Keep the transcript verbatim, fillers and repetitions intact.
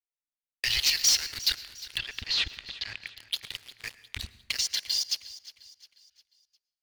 Elle exerça notamment une répression brutale contre les nouvelles gastricistes.